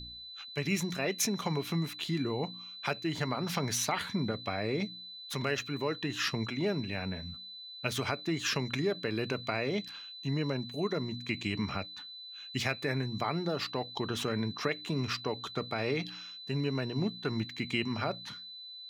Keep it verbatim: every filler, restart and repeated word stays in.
Bei diesen dreizehn Komma fünf Kilo hatte ich am Anfang Sachen dabei, zum Beispiel wollte ich jonglieren lernen. Also hatte ich Jonglierbälle dabei, die mir mein Bruder mitgegeben hat. Ich hatte einen Wanderstock oder so einen Trekkingstock dabei, den mir meine Mutter mitgegeben hat.